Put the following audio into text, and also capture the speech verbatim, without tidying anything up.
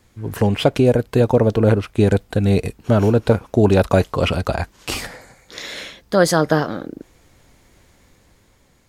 flunssakierrettä ja korvatulehduskierrettä, niin mä luulen, että kuulijat kaikkoisivat aika äkkiä. Toisaalta